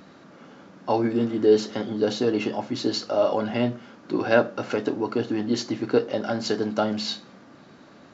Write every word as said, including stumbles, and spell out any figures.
our union leaders and industrial relations officers are on hand to help affected workers during these difficult and uncertain times